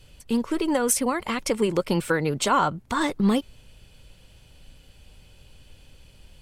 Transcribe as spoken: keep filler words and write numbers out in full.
including those who aren't actively looking for a new job, but might